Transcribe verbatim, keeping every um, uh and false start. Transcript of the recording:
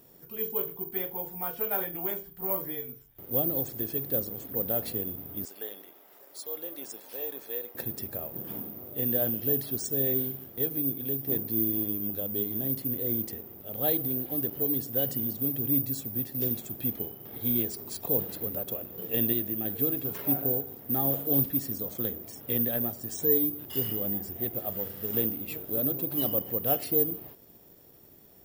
Clifford Kupeko of Mashonaland West Province. One of the factors of production is land. So land is very, very critical. And I'm glad to say, having elected Mugabe in nineteen eighty, riding on the promise that he is going to redistribute land to people, he has scored on that one. And the majority of people now own pieces of land. And I must say, everyone is happy about the land issue. We are not talking about production.